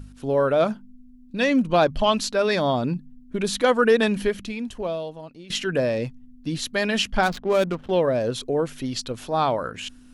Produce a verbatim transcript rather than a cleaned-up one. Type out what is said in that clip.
Florida, named by Ponce de Leon, who discovered it in fifteen twelve on Easter Day, the Spanish Pascua de Flores, or Feast of Flowers.